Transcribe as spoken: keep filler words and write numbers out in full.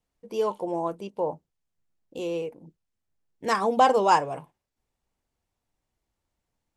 Digo, como tipo, eh, nada, un bardo bárbaro.